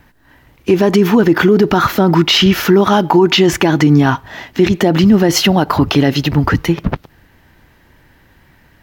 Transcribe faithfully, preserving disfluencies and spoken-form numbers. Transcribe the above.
Évadez-vous avec l'eau de parfum Gucci Flora Gorgeous Gardenia, véritable innovation à croquer la vie du bon côté.